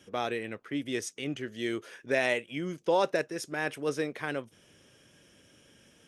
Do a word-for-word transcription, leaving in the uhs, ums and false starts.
about it in a previous interview that you thought that this match wasn't kind of